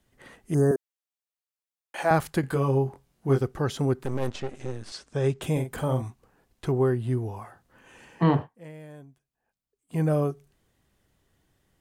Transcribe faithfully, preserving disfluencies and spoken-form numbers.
is have to go where the person with dementia is. They can't come to where you are. Mm. And, you know,